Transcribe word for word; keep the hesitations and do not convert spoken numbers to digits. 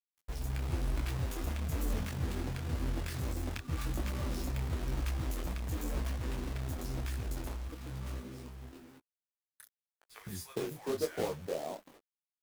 Put the fork down.